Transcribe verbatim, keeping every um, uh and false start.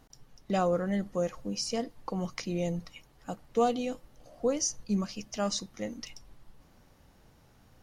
Laboró en el Poder Judicial como escribiente, actuario, juez y magistrado suplente.